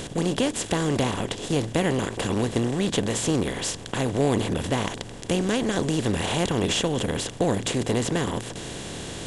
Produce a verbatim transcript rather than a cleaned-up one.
When he gets found out, he had better not come within reach of the seniors. I warn him of that. They might not leave him a head on his shoulders or a tooth in his mouth.